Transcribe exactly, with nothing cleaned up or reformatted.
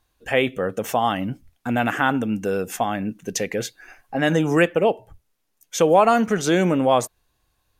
paper, the fine, and then I hand them the fine, the ticket, and then they rip it up. So what I'm presuming was